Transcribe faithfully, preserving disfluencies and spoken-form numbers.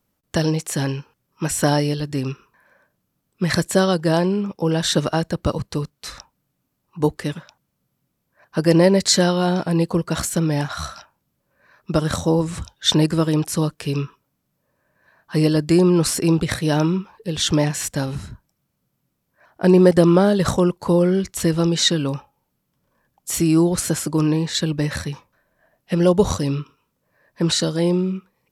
טל ניצן, מסע הילדים. מחצר הגן עולה שבעת הפעוטות. בוקר. הגננת שרה, אני כל כך שמח. ברחוב שני גברים צועקים. הילדים נוסעים בחיים אל שמי הסתיו. אני מדמה לכל קול צבע משלו. ציור ססגוני של בכי. הם לא בוכים. הם שרים,